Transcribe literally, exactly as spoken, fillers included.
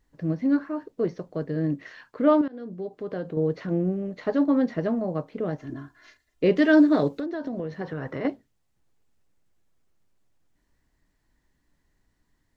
같은 거 생각하고 있었거든. 그러면은 무엇보다도 장, 자전거면 자전거가 필요하잖아. 애들은 한 어떤 자전거를 사줘야 돼?